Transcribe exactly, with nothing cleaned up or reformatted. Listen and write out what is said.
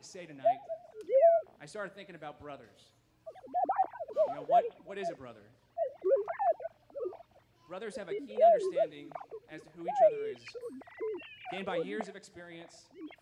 say tonight, I started thinking about brothers. You know, what, what is a brother? Brothers have a keen understanding as to who each other is, gained by years of experience,